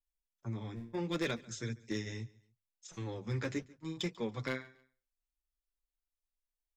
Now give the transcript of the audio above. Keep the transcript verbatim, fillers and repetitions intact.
あの、日本語でラップするって、その文化的に結構バカ